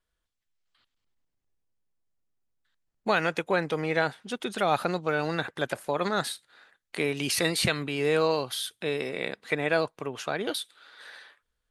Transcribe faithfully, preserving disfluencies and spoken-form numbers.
Bueno, te cuento, mira, yo estoy trabajando por algunas plataformas que licencian videos eh, generados por usuarios